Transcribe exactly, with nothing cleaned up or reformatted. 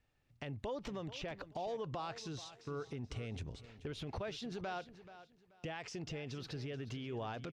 And both of them check all the boxes for intangibles. There were some questions about Dak's intangibles because he had the D U I, but